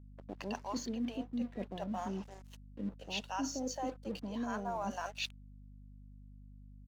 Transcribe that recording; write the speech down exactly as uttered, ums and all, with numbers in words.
Der ausgedehnte Güterbahnhof. In Straßenzeit liegt die Hanauer Landstraße